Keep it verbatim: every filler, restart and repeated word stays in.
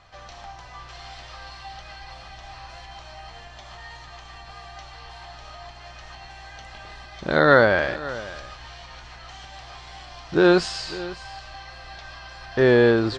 Alright. All right. This, this is